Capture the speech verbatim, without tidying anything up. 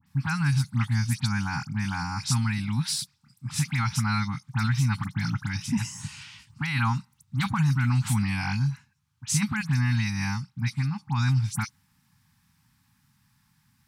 Pensando en eso, lo que has dicho de la, de la sombra y luz, sé que va a sonar algo tal vez inapropiado lo que decías, pero yo, por ejemplo, en un funeral siempre he tenido la idea de que no podemos estar